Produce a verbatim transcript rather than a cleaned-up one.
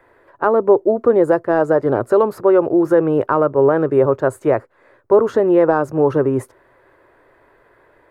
alebo úplne zakázať na celom svojom území alebo len v jeho častiach. Porušenie vás môže výjsť